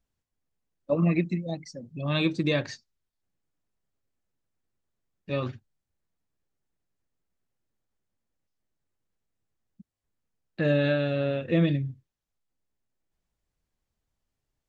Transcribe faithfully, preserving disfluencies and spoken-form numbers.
لو انا جبت دي اكسب، لو انا جبت دي اكسب. يلا. آه امينيم.